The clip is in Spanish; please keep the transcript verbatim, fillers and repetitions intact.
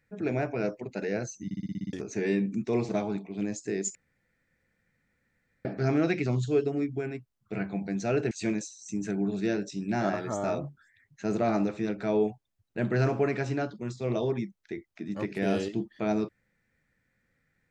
El problema de pagar por tareas y se ve en todos los trabajos, incluso en este, es, pues a menos de que sea un sueldo muy bueno y recompensable, te pensiones sin seguro social, sin nada del Ajá, Estado. Estás trabajando al fin y al cabo. La empresa no pone casi nada, tú pones toda la labor y te, y te ok. quedas tú pagando